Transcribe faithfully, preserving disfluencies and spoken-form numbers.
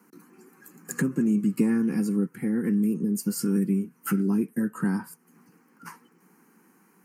The company began as a repair and maintenance facility for light aircraft.